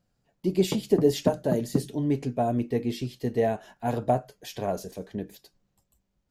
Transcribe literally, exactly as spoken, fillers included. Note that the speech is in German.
Die Geschichte des Stadtteils ist unmittelbar mit der Geschichte der Arbat-Straße verknüpft.